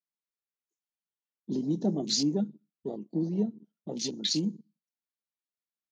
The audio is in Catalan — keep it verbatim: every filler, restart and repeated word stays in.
Limita amb Alzira, l'Alcúdia, Algemesí.